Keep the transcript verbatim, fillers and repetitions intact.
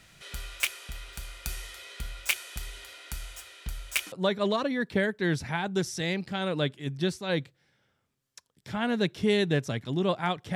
Like, a lot of your characters had the same kind of, like, it just, like, kind of the kid that's, like, a little outcast.